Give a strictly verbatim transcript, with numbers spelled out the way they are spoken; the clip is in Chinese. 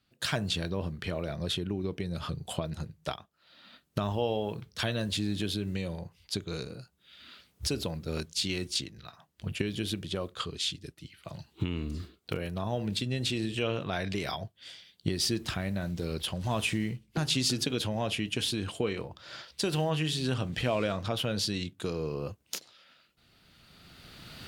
看起来都很漂亮，而且路都变得很宽很大。然后台南其实就是没有这个这种的街景啦，我觉得就是比较可惜的地方。嗯，对。然后我们今天其实就要来聊，也是台南的重划区。那其实这个重划区就是会有，这个重划区其实很漂亮，它算是一个